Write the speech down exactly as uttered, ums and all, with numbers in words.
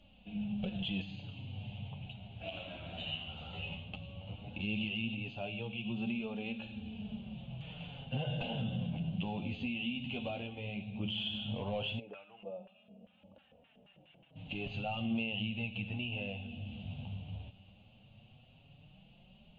पच्चीस। एक ईद ईसाइयों की गुजरी और एक, तो इसी ईद के बारे में कुछ रोशनी डालूंगा कि इस्लाम में ईदें कितनी हैं।